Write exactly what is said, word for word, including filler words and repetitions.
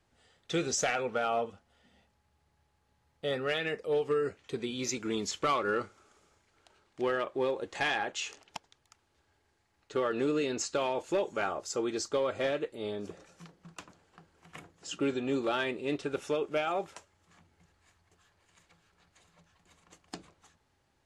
to the saddle valve and ran it over to the Easy Green sprouter, where it will attach to our newly installed float valve. So we just go ahead and screw the new line into the float valve,